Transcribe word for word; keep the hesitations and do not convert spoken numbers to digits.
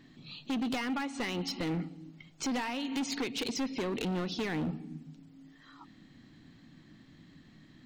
He began by saying to them, "Today this scripture is fulfilled in your hearing."